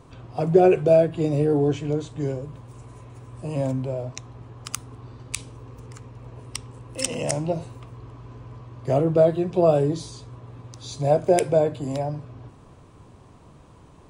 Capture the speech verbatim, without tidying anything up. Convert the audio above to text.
I've got it back in here where she looks good. And, uh, and got her back in place. Snap that back in.